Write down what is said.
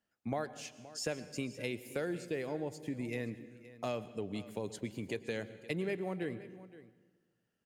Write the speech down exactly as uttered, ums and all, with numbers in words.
March seventeenth, a Thursday, almost to the end of the week, folks. We can get there. And you may be wondering,